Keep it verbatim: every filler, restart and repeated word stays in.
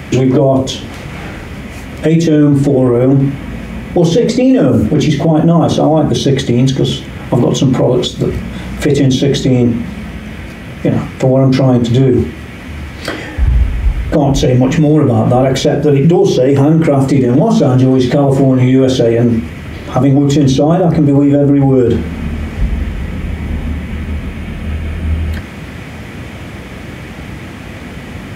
We've got eight ohm, four ohm, or sixteen ohm, which is quite nice. I like the sixteens because I've got some products that fit in sixteen, you know, for what I'm trying to do. Can't say much more about that except that it does say handcrafted in Los Angeles, California, U S A, and having looked inside I can believe every word.